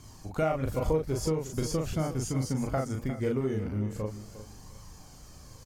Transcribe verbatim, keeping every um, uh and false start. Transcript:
מורכב לפחות לסוף, בסוף שנת עשרים עשרים ואחת זה תיק גלוי,